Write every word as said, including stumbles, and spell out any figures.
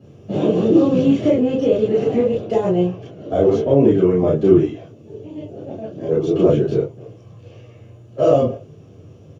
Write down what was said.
Louise sent me to he was a perfect darling. I was only doing my duty. And it was a pleasure, too. Um,